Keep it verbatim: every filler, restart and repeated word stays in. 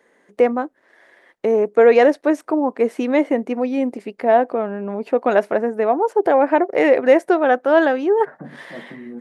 tema, eh, pero ya después como que sí me sentí muy identificada con mucho con las frases de: "Vamos a trabajar, eh, de esto para toda la vida".